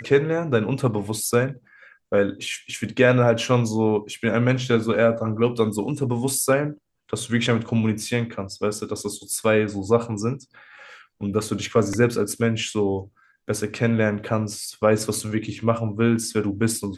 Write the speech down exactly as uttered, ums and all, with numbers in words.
kennenlernen, dein Unterbewusstsein, weil ich, ich würde gerne halt schon so, ich bin ein Mensch, der so eher dran glaubt, an so Unterbewusstsein, dass du wirklich damit kommunizieren kannst, weißt du, dass das so zwei so Sachen sind und dass du dich quasi selbst als Mensch so besser kennenlernen kannst, weißt, was du wirklich machen willst, wer du bist und